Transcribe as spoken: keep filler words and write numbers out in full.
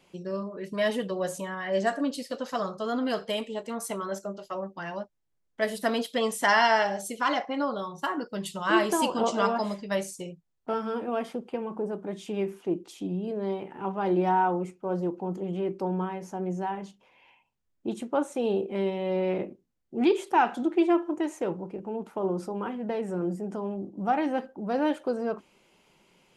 Isso me ajudou, assim, a, é exatamente isso que eu tô falando. Tô dando meu tempo, já tem umas semanas que eu não tô falando com ela, pra justamente pensar se vale a pena ou não, sabe? Continuar, e se Então, eu, eu continuar, como acho, que vai ser. aham, eu acho que é uma coisa para te refletir, né? Avaliar os prós e os contras de retomar essa amizade. E tipo assim, é, listar tudo que já aconteceu, porque como tu falou, são mais de dez anos, então várias, várias coisas